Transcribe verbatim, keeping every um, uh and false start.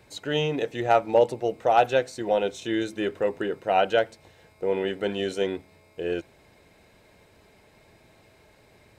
screen. If you have multiple projects, you want to choose the appropriate project. The one we've been using is